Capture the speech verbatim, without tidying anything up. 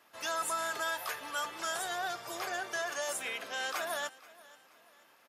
ಗಮನ ನಮ್ಮ ಪುರಂದರ ವಿಠಲ